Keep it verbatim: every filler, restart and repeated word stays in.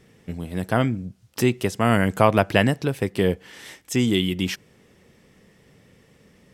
Oui, il y en a quand même, tu sais, quasiment un quart de la planète, là, fait que, tu sais, il y, y a des choses